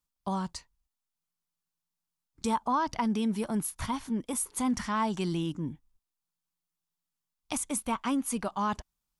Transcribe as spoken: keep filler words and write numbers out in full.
Ort. Der Ort, an dem wir uns treffen, ist zentral gelegen. Es ist der einzige Ort,